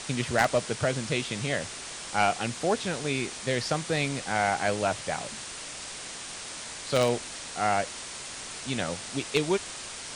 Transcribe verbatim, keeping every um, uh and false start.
can just wrap up the presentation here. Uh, unfortunately, there's something uh, I left out. So, uh, you know, we, it would